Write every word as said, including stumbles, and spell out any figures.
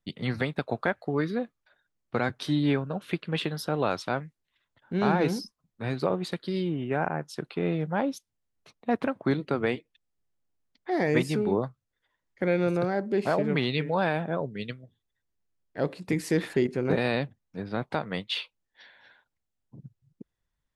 inventa qualquer coisa para que eu não fique mexendo no celular, sabe? Ah, Uhum. es- resolve isso aqui, ah, não sei o quê, mas é tranquilo também, É, bem de isso, boa. querendo ou não, é É o besteira, porque mínimo, é, é o mínimo. é o que tem que ser feito, né? É, exatamente.